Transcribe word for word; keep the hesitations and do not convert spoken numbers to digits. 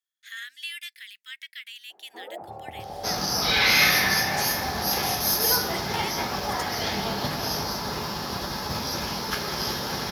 ഹാംലിയുടെ കളിപ്പാട്ടക്കടയിലേക്ക് നടക്കുമ്പോഴെല്ലാം